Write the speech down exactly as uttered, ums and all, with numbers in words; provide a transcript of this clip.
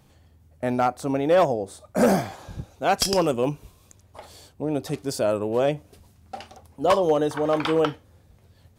and not so many nail holes. That's one of them. We're going to take this out of the way. Another one is when I'm doing